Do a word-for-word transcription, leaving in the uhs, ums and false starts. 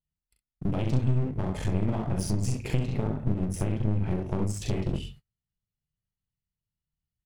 Weiterhin war Krämer als Musikkritiker in den Zeitungen Heilbronns tätig.